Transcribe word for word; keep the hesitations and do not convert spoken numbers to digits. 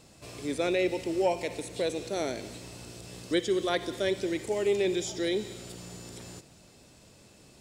He's unable to walk at this present time. Richard would like to thank the recording industry